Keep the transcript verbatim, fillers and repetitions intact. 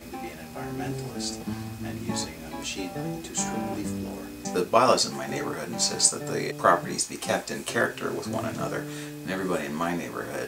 be an environmentalist and using a machine to strip leaf blower. The bylaws in my neighborhood insist that the properties be kept in character with one another, and everybody in my neighborhood